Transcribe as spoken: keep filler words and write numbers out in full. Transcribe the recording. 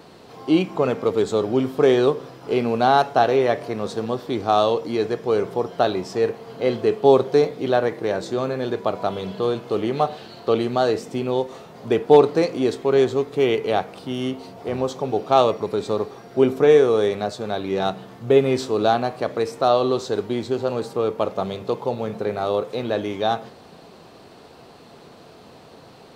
y con el profesor Wilfredo en una tarea que nos hemos fijado y es de poder fortalecer el deporte y la recreación en el departamento del Tolima, Tolima Destino Deporte, y es por eso que aquí hemos convocado al profesor Wilfredo, de nacionalidad venezolana, que ha prestado los servicios a nuestro departamento como entrenador en la Liga